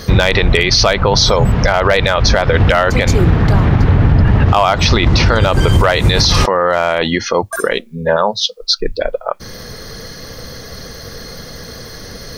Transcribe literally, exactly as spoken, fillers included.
night and day cycle, so uh, right now it's rather dark, and I'll actually turn up the brightness for uh, you folk right now, so let's get that up.